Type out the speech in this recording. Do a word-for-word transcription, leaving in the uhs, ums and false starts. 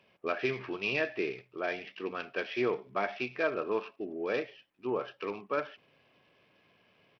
La simfonia té la instrumentació bàsica de dos oboès, dues trompes